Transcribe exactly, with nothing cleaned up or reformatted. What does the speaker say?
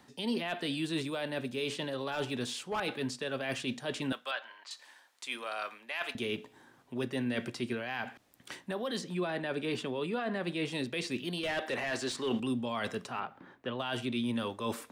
Any app that uses U I navigation, it allows you to swipe instead of actually touching the buttons to um, navigate within their particular app. Now, what is U I navigation? Well, U I navigation is basically any app that has this little blue bar at the top that allows you to, you know, go f-